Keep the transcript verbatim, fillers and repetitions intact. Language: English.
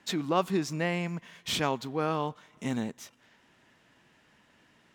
to love his name shall dwell in it.